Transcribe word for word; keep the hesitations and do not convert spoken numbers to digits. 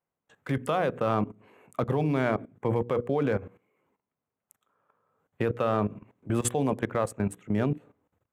Крипта – это огромное пэ вэ пэ-поле. Это, безусловно, прекрасный инструмент.